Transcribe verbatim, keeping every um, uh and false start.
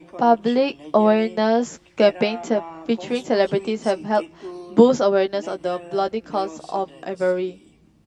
Public awareness campaigns have, featuring celebrities have helped boost awareness of the bloody cost of ivory.